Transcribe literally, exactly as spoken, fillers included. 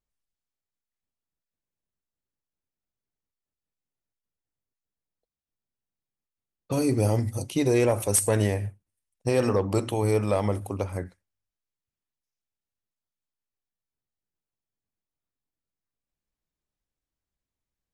طيب يا عم، اكيد هيلعب في اسبانيا يعني. هي اللي ربته وهي اللي عملت كل حاجة.